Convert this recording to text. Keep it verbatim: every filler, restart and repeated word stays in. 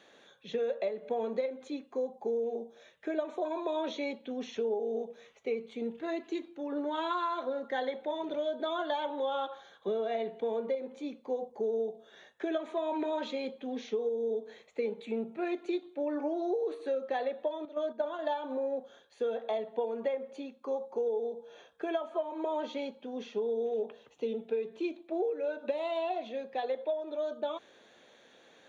Je, elle pondait un petit coco, que l'enfant mangeait tout chaud. C'était une petite poule noire, qu'allait pondre dans l'armoire. Elle pondait un petit coco, que l'enfant mangeait tout chaud. C'était une petite poule rousse, qu'allait pondre dans la mousse. Elle pondait un petit coco, que l'enfant mangeait tout chaud. C'était une petite poule beige, qu'allait pondre dans...